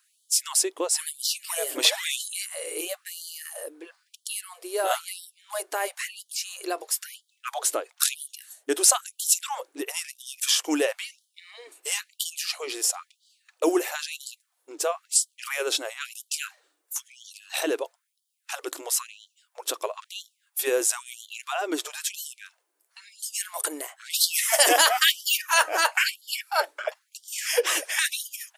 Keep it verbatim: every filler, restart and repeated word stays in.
سينو سي كوا سي مش هي بالكيرونديه موي تاي بحال شي لا بوكس تاي لا بوكس تاي يا تو سا كيتيدرو يعني فاش تكون لاعبين هي كاين جوج حوايج اللي صعاب. اول حاجه انت الرياضه شنو هي الحلبه حلبه المصاري ملتقى الارضي فيها زاويه اربعه مشدوده الجبال غير مقنع